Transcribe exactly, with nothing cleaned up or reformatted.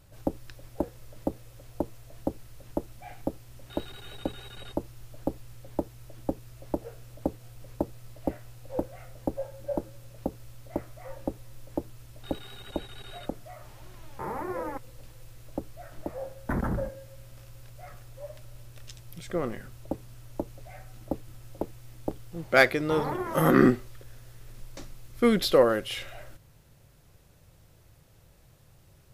Let's go in here. Back in the um, food storage.